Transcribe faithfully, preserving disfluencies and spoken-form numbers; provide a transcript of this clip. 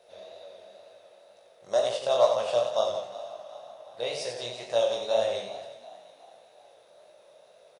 من اشترط شرطا ليس في كتاب الله